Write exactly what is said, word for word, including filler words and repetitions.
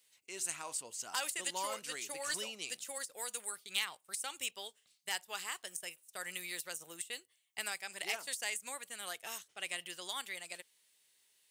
is the household stuff. I would say the, the laundry, chore, the, chores, the cleaning. The chores or the working out. For some people, that's what happens. They start a New Year's resolution, and they're like, I'm going to yeah. exercise more, but then they're like, oh, but I got to do the laundry, and I got to